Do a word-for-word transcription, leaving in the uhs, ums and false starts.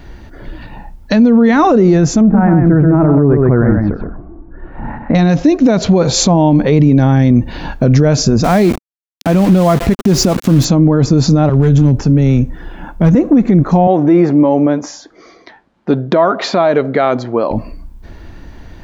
And the reality is sometimes there's not a really clear answer. And I think that's what Psalm eighty-nine addresses. I I don't know, I picked this up from somewhere, so this is not original to me. But I think we can call these moments the dark side of God's will.